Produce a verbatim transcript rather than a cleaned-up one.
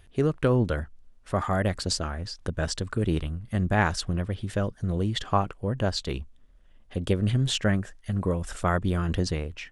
He looked older, for hard exercise, the best of good eating, and baths whenever he felt in the least hot or dusty, had given him strength and growth far beyond his age.